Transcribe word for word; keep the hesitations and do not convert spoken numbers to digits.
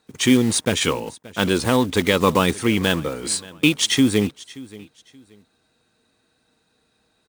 Tune special, and is held together by three members, each choosing